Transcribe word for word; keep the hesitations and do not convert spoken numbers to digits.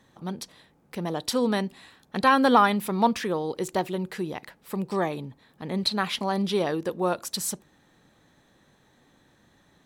Camilla Toulmin, and down the line from Montreal is Devlin Kuyek from GRAIN, an international N G O that works to support